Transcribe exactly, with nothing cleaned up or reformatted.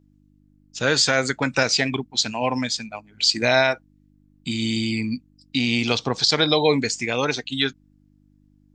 ¿Sabes? O sea, haz de cuenta, hacían grupos enormes en la universidad y, y los profesores, luego investigadores, aquí yo